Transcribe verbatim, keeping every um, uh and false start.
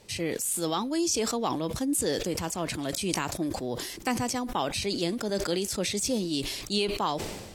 是死亡威胁和网络喷子对他造成了巨大痛苦，但他将保持严格的隔离措施建议，以保护